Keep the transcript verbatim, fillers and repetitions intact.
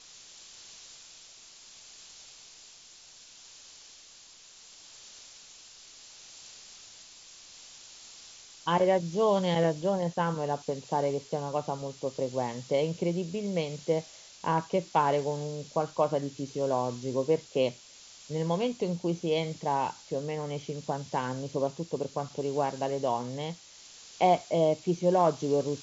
Hai ragione, hai ragione Samuel a pensare che sia una cosa molto frequente e incredibilmente ha a che fare con un qualcosa di fisiologico, perché nel momento in cui si entra più o meno nei cinquanta anni, soprattutto per quanto riguarda le donne, è, eh, fisiologico il